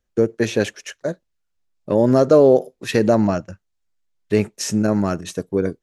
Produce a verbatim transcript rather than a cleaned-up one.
dört beş yaş küçükler. E, Onlarda o şeyden vardı. Renklisinden vardı işte böyle